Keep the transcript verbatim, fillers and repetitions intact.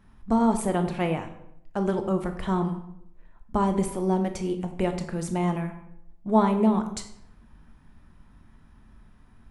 "Bah," said Andrea, a little overcome by the solemnity of Bertuccio's manner. "Why not?"